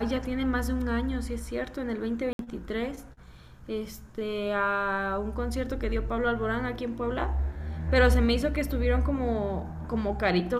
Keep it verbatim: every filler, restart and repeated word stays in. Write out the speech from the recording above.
ya tiene más de un año, si es cierto, en el veinte veintitrés, este, a un concierto que dio Pablo Alborán aquí en Puebla, pero se me hizo que estuvieron como, como caritos